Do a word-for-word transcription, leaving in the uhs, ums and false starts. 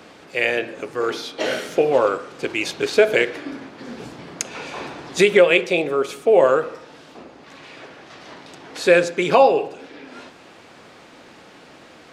and verse four to be specific. Ezekiel eighteen verse four says, "Behold,